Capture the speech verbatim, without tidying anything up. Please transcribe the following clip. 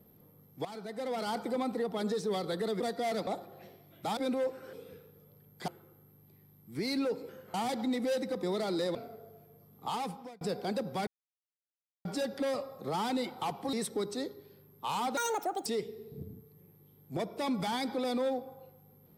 వారి దగ్గర వారి ఆర్థిక మంత్రిగా పనిచేసి వారి దగ్గర ప్రకారం దావిను వీళ్ళు ఆగ్ నివేదిక వివరాలు లేవు. ఆఫ్ బడ్జెట్ అంటే బడ్జెట్లో రాని అప్పులు తీసుకొచ్చి ఆదాయాలు చూపించి మొత్తం బ్యాంకులను